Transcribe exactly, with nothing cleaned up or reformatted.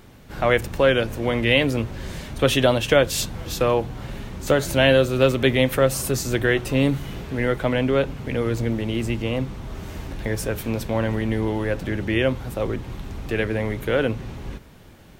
how we have to play to, to win games, and especially down the stretch. So it starts tonight. That was, that was a big game for us. This is a great team. We knew we were coming into it. We knew it wasn't going to be an easy game. Like I said, from this morning, we knew what we had to do to beat them. I thought we did everything we could, and